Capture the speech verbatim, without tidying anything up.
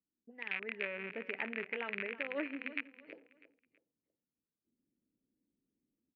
Thế nào bây giờ người ta chỉ ăn được cái lòng đấy thôi.